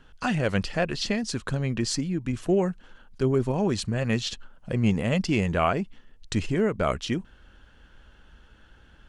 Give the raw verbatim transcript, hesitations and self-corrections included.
I haven't had a chance of coming to see you before, though we've always managed, I mean Auntie and I, to hear about you."